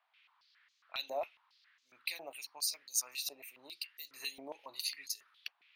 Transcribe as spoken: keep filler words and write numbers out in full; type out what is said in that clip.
Anna, une canne responsable d'un service téléphonique, aide des animaux en difficulté.